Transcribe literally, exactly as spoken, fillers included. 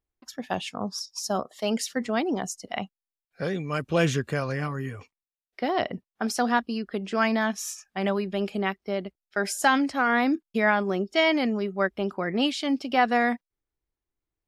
professionals. So thanks for joining us today. Hey, my pleasure, Kelly. How are you? Good. I'm so happy you could join us. I know we've been connected for some time here on LinkedIn, and we've worked in coordination together.